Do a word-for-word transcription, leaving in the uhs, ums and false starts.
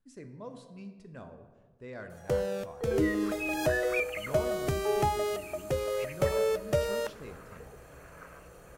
You say most need to know they are not taught. Nor newspapers they read, nor in the church they attend.